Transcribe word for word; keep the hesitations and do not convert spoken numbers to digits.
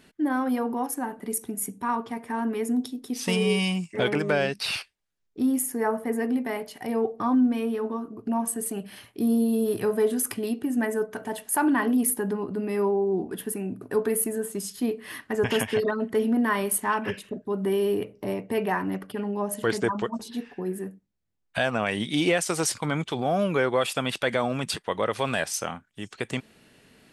Não, e eu gosto da atriz principal, que é aquela mesmo que, que Sim, fez. Ugly é, Betty. Isso, ela fez Ugly Betty. Aí eu amei, eu go- nossa, assim, e eu vejo os clipes, mas eu tá, tá, tipo, sabe na lista do, do meu, tipo assim, eu preciso assistir, mas eu tô esperando terminar esse hábito pra poder é, pegar, né? Porque eu não gosto de Pois pegar um depois. monte de coisa. É, não, e, e essas, assim, como é muito longa, eu gosto também de pegar uma e, tipo, agora eu vou nessa. E porque tem